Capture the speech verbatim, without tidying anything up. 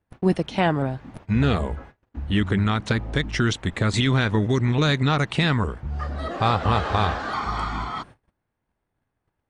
With a camera. No. You cannot take pictures because you have a wooden leg, not a camera. Ha ha ha.